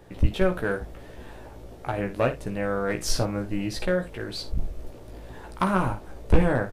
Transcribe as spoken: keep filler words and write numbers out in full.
The Joker, I'd like to narrate some of these characters. Ah, there!